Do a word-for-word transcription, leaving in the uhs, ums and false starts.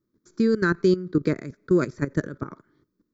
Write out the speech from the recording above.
still nothing to get too excited about.